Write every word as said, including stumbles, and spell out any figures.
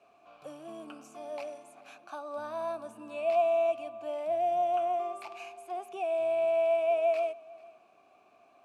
Үнсіз қаламыз неге біз сізге